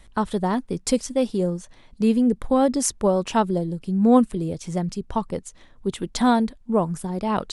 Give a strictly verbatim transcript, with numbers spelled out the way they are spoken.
After that, they took to their heels, leaving the poor despoiled traveller looking mournfully at his empty pockets, which were turned wrong side out.